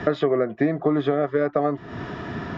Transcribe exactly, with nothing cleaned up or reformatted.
شغلانتين كل شغلانه فيها تمن